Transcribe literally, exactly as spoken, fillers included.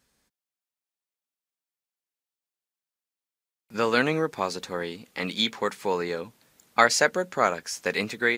The Learning Repository and ePortfolio are separate products that integrate